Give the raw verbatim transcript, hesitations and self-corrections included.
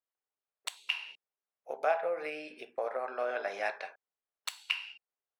Obato rii I poto loyo layata.